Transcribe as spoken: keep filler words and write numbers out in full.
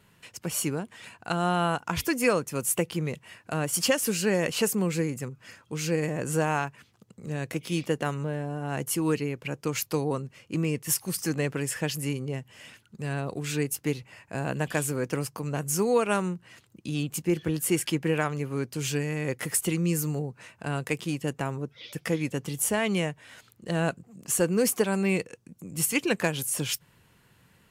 Спасибо. А, а что делать вот с такими? А, сейчас уже, сейчас мы уже видим, уже за какие-то там э, теории про то, что он имеет искусственное происхождение, э, уже теперь э, наказывают Роскомнадзором, и теперь полицейские приравнивают уже к экстремизму э, какие-то там вот ковид-отрицания. Э, с одной стороны, действительно кажется, что